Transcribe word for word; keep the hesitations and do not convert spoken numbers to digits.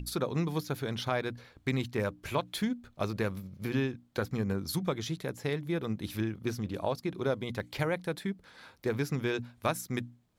oder unbewusst dafür entscheidet, bin ich der Plot-Typ, also der will, dass mir eine super Geschichte erzählt wird und ich will wissen, wie die ausgeht, oder bin ich der Character-Typ, der wissen will, was mit